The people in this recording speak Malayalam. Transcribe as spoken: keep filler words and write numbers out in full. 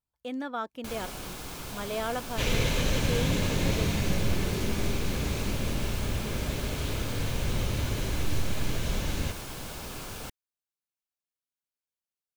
എന്ന വാക്കിന്റെ അർത്ഥം മലയാള ഭാഷയിൽ തേൻ കുത്തുകൾ